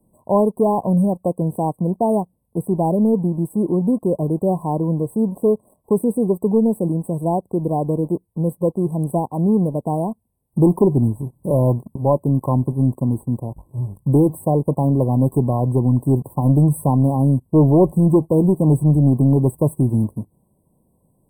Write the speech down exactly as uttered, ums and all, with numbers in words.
और क्या उन्हें अब तक इंसाफ मिल पाया? इसी बारे में बीबीसी उर्दू के एडिटर हारून रशीद से खुसूसी गुफ्तगू में सलीम शहजाद के बिरादर निस्बती हमजा अमीन ने बताया, बिल्कुल भी नहीं, बहुत इनकॉम्पिटेंट कमीशन था। डेढ़ साल का टाइम लगाने के बाद जब उनकी फाइंडिंग्स सामने आई तो वो थी जो पहली कमीशन की मीटिंग में डिस्कस की गई थी।